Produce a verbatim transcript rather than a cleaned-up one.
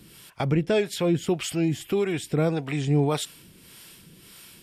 обретают свою собственную историю страны Ближнего Востока.